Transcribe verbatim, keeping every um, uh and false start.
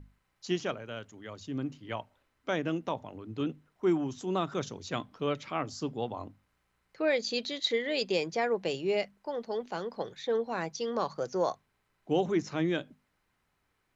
接下来的主要新闻提要：拜登到访伦敦，会晤苏纳克首相和查尔斯国王。土耳其支持瑞典加入北约，共同反恐，深化经贸合作。国会参院